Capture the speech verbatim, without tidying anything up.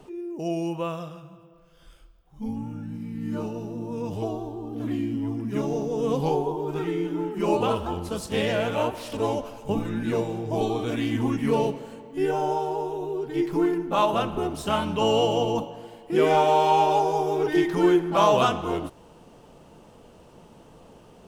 Oba Julio macht das Heer auf Stroh. Julio, Hodri, Julio, ja, die Kuhnbauern bumsen da. Ja, die Kuhnbauern bumsen.